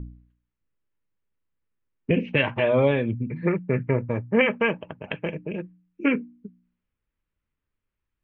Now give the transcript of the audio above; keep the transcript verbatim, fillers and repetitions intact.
يا حيوان.